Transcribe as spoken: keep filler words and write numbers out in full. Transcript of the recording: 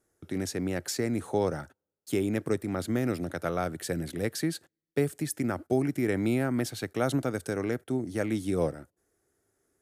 ότι είναι σε μια ξένη χώρα και είναι προετοιμασμένος να καταλάβει ξένες λέξεις, πέφτει στην απόλυτη ηρεμία μέσα σε κλάσματα δευτερολέπτου για λίγη ώρα.